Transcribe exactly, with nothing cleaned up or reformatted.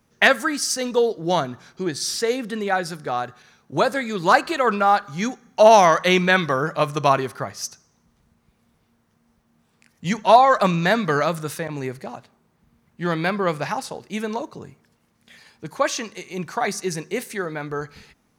Every single one who is saved in the eyes of God, whether you like it or not, you are a member of the body of Christ. You are a member of the family of God. You're a member of the household, even locally. The question in Christ isn't if you're a member,